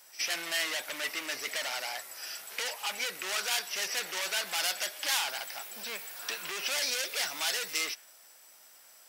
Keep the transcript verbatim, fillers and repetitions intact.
में या कमेटी में जिक्र आ रहा है, तो अब ये दो हज़ार छह से दो हज़ार बारह तक क्या आ रहा था जी। तो दूसरा ये कि हमारे देश